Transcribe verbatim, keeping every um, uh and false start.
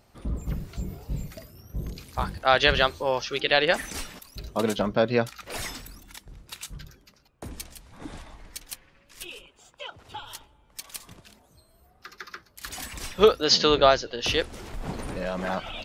Fuck. Uh, do you have a jump, or should we get out of here? I'm gonna jump out here. There's still guys at the ship. Yeah, I'm out.